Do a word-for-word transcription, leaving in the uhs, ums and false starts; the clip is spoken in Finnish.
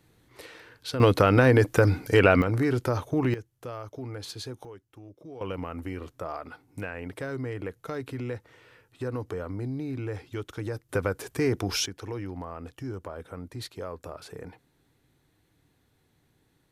Sanotaan näin, että elämän virta kuljettaa, kunnes se sekoittuu kuoleman virtaan. Näin käy meille kaikille ja nopeammin niille, jotka jättävät teepussit lojumaan työpaikan tiskialtaaseen.